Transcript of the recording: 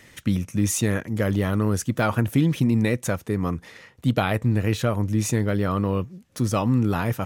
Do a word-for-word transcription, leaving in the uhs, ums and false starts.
spielt Lucien Galliano. Es gibt auch ein Filmchen im Netz, auf dem man die beiden, Richard und Lucien Galliano, zusammen live